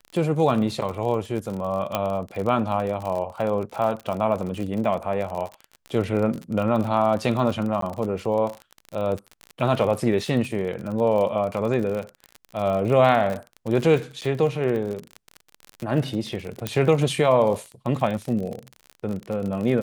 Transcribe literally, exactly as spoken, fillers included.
就是不管你小时候去怎么呃陪伴他也好，还有他长大了怎么去引导他也好，就是能让他健康的成长，或者说呃让他找到自己的兴趣，能够呃找到自己的呃热爱，我觉得这其实都是难题，其实它其实都是需要很考验父母的的能力的。